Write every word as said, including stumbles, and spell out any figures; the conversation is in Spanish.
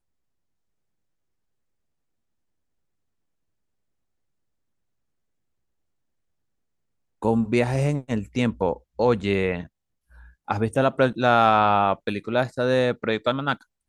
Con viajes en el tiempo. Oye, ¿has visto la, pe- la película esta de Proyecto Almanac?